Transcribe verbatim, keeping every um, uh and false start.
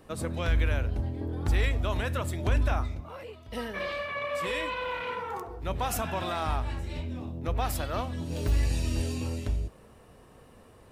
No se puede creer. ¿Sí? ¿Dos metros cincuenta? ¿Sí? No pasa por la... No pasa, ¿no?